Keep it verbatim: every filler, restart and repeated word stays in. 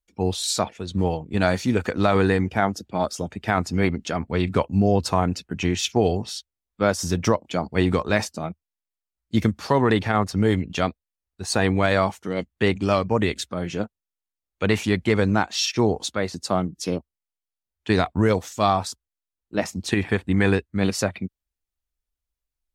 or suffers more. You know, if you look at lower limb counterparts like a counter movement jump where you've got more time to produce force versus a drop jump where you've got less time, you can probably counter movement jump the same way after a big lower body exposure. But if you're given that short space of time to do that real fast, less than two hundred fifty millisecond